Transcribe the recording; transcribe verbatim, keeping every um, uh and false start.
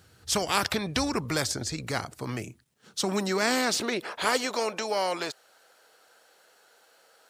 so I can do the blessings he got for me. So when you ask me, how you gonna do all this?